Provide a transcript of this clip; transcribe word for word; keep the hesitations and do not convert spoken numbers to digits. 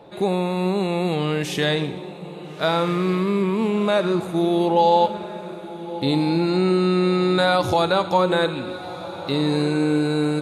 كن شيئا مذكورا إنا خلقنا الإنسان